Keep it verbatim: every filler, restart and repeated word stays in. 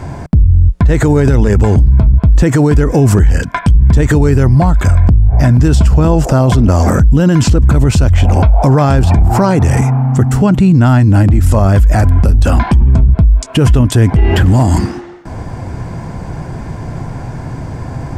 Take away their label, take away their overhead, take away their markup, and this twelve thousand dollar linen slipcover sectional arrives Friday for twenty-nine ninety-five at the dump. Just don't take too long.